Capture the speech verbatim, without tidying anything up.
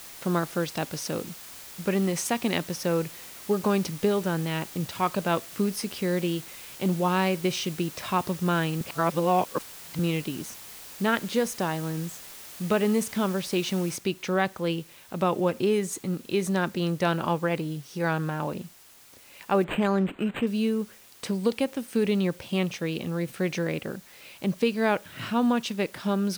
from our first episode. But in this second episode, we're going to build on that and talk about food security and why this should be top of mind for all communities, not just islands. But in this conversation, we speak directly about what is and is not being done already here on Maui. I would challenge each of you to look at the food in your pantry and refrigerator and figure out how much of it comes